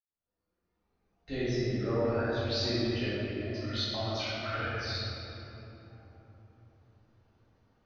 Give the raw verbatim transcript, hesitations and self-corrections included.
Daisy Deroa has received a generally mixed response from critics.